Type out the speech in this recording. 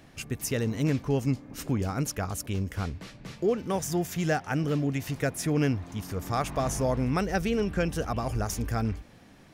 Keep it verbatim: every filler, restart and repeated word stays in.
speziell in engen Kurven, früher ans Gas gehen kann. Und noch so viele andere Modifikationen, die für Fahrspaß sorgen, man erwähnen könnte, aber auch lassen kann.